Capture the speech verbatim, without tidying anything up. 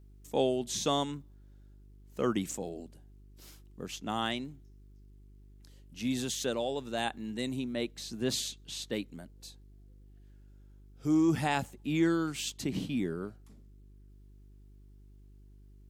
fold, some thirty-fold. Verse nine, Jesus said all of that, and then he makes this statement. Who hath ears to hear,